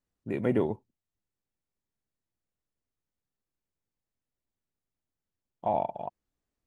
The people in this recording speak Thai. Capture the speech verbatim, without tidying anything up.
หรือไม่ดูอ๋อ